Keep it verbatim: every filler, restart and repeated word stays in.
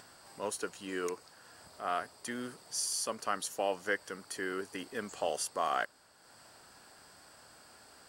most of you uh, do sometimes fall victim to the impulse buy.